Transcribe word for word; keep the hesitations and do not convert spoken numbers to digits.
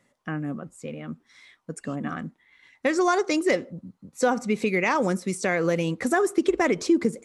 I don't know about the stadium. What's going on? There's a lot of things that still have to be figured out once we start letting, because I was thinking about it too, because